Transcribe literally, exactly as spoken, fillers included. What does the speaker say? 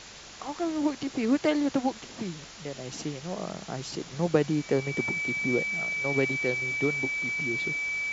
How come you book T P? Who tell you to book T P? Then I say, no, uh, I said nobody tell me to book T P. What? Uh, nobody tell me don't book T P also.